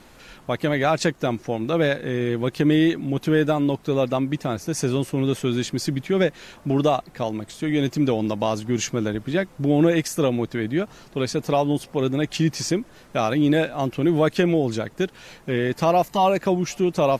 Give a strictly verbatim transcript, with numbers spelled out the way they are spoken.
Vakeme gerçekten formda ve e, Vakeme'yi motive eden noktalardan bir tanesi de sezon sonunda sözleşmesi bitiyor ve burada kalmak istiyor. Yönetim de onunla bazı görüşmeler yapacak. Bu onu ekstra motive ediyor. Dolayısıyla Trabzonspor adına kilit isim yarın yine Anthony Vakeme olacaktır. E, taraftara kavuştu, taraftar